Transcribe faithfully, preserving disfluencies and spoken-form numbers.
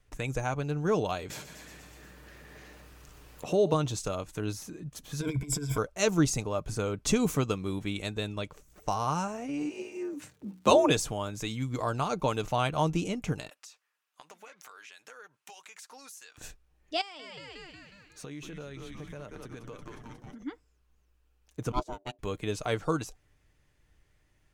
things that happened in real life. A whole bunch of stuff. There's specific pieces for every single episode, two for the movie, and then like five bonus ones that you are not going to find on the internet. On the web version, they're book exclusive. Yay! So you should, uh, you should pick that up. It's a good book. Mm-hmm. It's a book. It is. I've heard it's